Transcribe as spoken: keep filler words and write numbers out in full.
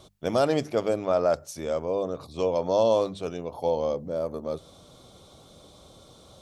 למה אני מתכוון מה להציע? בואו נחזור המון שנים אחורה, מאה ומשהו.